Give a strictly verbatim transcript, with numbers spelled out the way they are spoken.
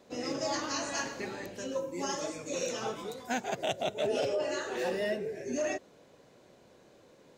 de la casa, en los cuales